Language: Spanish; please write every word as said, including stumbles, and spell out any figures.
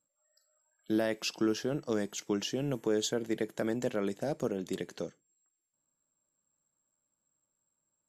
La exclusión o expulsión no puede ser directamente realizada por el director.